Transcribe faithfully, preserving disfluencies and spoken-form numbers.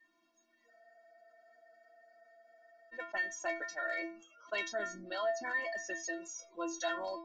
Defense Secretary. Claytor's military assistant was General